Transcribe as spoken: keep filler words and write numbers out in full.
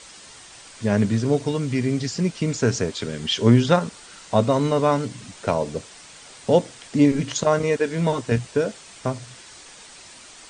Yani bizim okulun birincisini kimse seçmemiş. O yüzden adamla ben kaldım. Hop diye üç saniyede bir mat etti. Ha,